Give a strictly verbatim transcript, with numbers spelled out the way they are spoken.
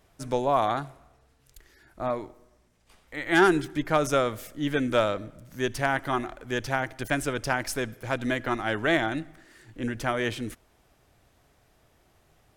Hezbollah, uh, and because of even the the attack on the attack defensive attacks they've had to make on Iran in retaliation for